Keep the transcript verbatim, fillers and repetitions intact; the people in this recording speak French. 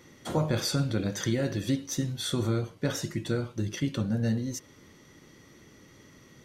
Trois personnes de la triade victime-sauveur-persécuteur décrite en analyse